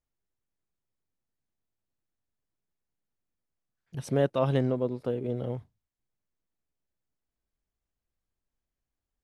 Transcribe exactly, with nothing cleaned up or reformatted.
سمعت أهل النوبة دول طيبين أوي.